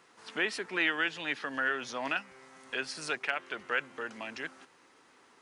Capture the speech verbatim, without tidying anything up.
It's basically originally from Arizona. This is a captive bred bird, mind you.